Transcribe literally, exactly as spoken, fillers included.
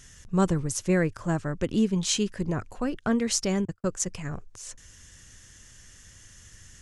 Mother was very clever, but even she could not quite understand the cook's accounts.